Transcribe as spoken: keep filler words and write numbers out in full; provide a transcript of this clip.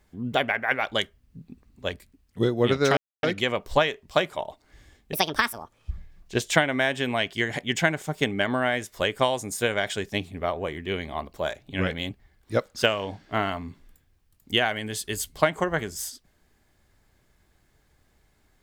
like, like. Wait, what are they trying like? to give a play play call? It's like impossible. Just trying to imagine like you're you're trying to fucking memorize play calls instead of actually thinking about what you're doing on the play. You know right. what I mean? Yep. So, um, yeah, I mean, this it's playing quarterback is